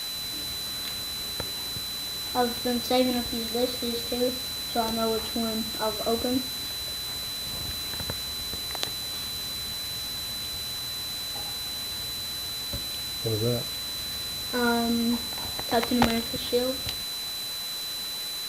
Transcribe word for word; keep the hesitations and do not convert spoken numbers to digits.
I've been saving up these listers too, so I know which one I'll open. What is that? Um, Captain America's shield.